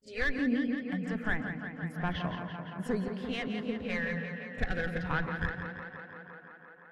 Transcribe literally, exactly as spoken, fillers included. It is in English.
You're unique and different and special. And so you can't be compared to other photographers.